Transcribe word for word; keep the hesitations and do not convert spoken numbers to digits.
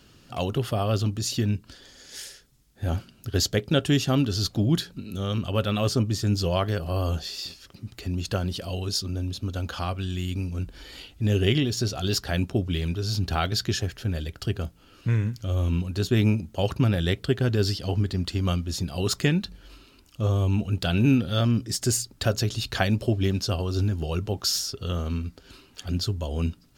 Autofahrer so ein bisschen ja, Respekt natürlich haben, das ist gut, ähm, aber dann auch so ein bisschen Sorge, oh, ich kenne mich da nicht aus und dann müssen wir dann Kabel legen und in der Regel ist das alles kein Problem. Das ist ein Tagesgeschäft für einen Elektriker. Mhm. Ähm, und deswegen braucht man einen Elektriker, der sich auch mit dem Thema ein bisschen auskennt. Ähm, und dann ähm, ist es tatsächlich kein Problem, zu Hause eine Wallbox ähm, anzubauen.